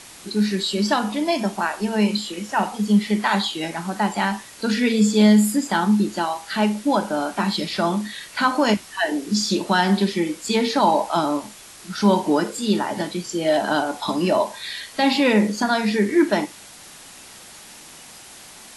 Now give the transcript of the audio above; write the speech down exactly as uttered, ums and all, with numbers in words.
就是学校之内的话，因为学校毕竟是大学，然后大家都是一些思想比较开阔的大学生，他会很喜欢就是接受呃说国际来的这些呃朋友，但是相当于是日本。